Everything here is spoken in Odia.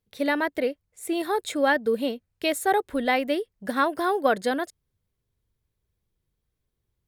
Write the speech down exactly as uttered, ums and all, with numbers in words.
ଦେଖିଲାମାତ୍ରେ ସିଂହଛୁଆ ଦୁହେଁ କେଶର ଫୁଲାଇ ଦେଇ ଘାଉଁ ଘାଉଁ ଗର୍ଜନ